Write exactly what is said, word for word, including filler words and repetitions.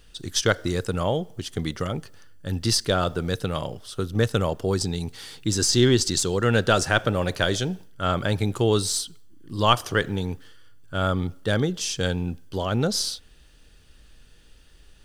extract the ethanol, which can be drunk, and discard the methanol. So methanol poisoning is a serious disorder, and it does happen on occasion, um, and can cause life-threatening um, damage and blindness.